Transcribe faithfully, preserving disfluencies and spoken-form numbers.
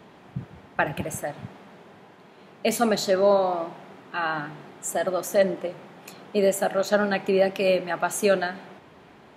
para crecer. Eso me llevó a ser docente y desarrollar una actividad que me apasiona,